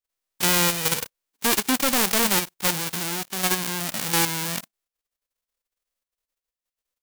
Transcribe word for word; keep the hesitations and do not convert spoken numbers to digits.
في كذا مجال هيتطور، يعني مثلا